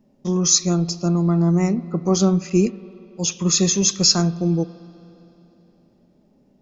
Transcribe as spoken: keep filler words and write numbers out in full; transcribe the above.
Solucions de nomenament que posen fi als processos que s'han convocat.